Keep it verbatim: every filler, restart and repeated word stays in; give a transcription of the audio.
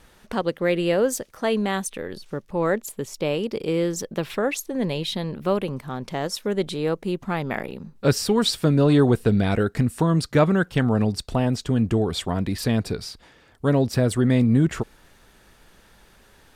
Public Radio's Clay Masters reports the state is the first in the nation voting contest for the G O P primary. A source familiar with the matter confirms Governor Kim Reynolds plans to endorse Ron DeSantis. Reynolds has remained neutral.